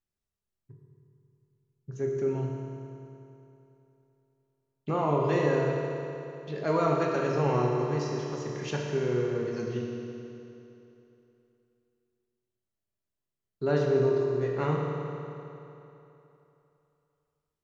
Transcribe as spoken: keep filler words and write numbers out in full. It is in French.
exactement. Non, en vrai, euh, j'ai- ah ouais, en vrai, t'as raison, hein. En vrai, c'est- je crois que c'est plus cher que les autres villes. Là, je viens d'en trouver un.